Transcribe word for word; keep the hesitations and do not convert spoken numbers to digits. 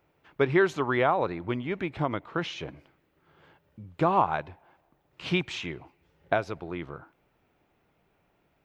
But here's the reality. When you become a Christian, God keeps you as a believer.